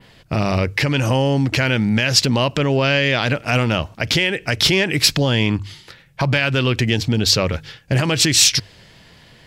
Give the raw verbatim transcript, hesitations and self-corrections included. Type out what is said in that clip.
uh, coming home kind of messed him up in a way. I don't, I don't know. I can't, I can't explain how bad they looked against Minnesota and how much they. Str-